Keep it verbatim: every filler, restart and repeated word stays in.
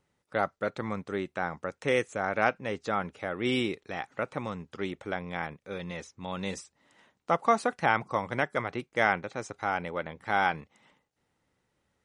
กับรัฐมนตรีต่างประเทศสหรัฐในจอห์นแครีและรัฐมนตรีพลังงานเออร์เนสต์ โมนิสตอบข้อซักถามของคณะกรรมาธิการรัฐสภาในวันอังคาร